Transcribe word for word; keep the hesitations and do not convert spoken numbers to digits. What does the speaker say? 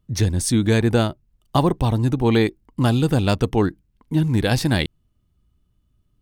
ജനസ്വീകാര്യത അവർ പറഞ്ഞതുപോലെ നല്ലതല്ലാത്തപ്പോൾ ഞാൻ നിരാശനായി.